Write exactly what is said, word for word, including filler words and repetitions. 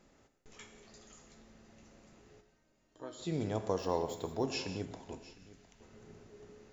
прости меня пожалуйста больше не буду